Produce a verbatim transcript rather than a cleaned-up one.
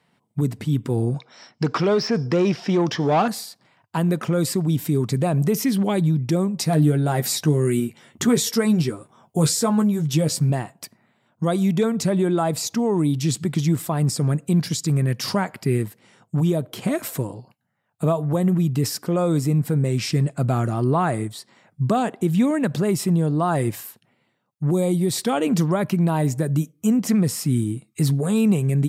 with people, the closer they feel to us and the closer we feel to them. This is why you don't tell your life story to a stranger or someone you've just met, right? You don't tell your life story just because you find someone interesting and attractive. We are careful about when we disclose information about our lives. But if you're in a place in your life where you're starting to recognize that the intimacy is waning and the